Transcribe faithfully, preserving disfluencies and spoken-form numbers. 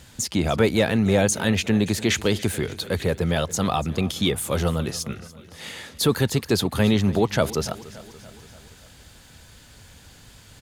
Zelensky habe eher ein mehr als einstündiges Gespräch geführt, erklärte Merz am Abend in Kiew vor Journalisten. Zur Kritik des ukrainischen Botschafters